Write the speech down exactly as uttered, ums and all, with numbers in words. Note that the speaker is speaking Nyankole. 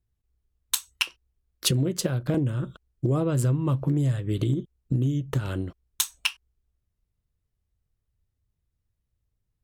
kimwe kyakana wabazamu makumi abiri n'itaano.